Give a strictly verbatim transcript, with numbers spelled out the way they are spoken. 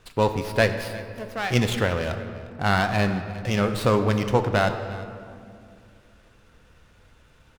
wealthy states That's right. in Australia. Uh, and, you know, so when you talk about